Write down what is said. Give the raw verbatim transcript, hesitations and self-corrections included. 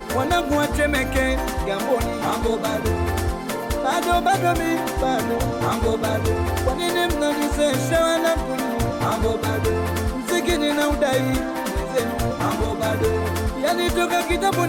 wanangu watemeke Gamboni mambo bado bado bado mi bado mambo bado kwa nini mnanisesha wanangu mambo bado mziki nina udai mambo bado yani toka kitabu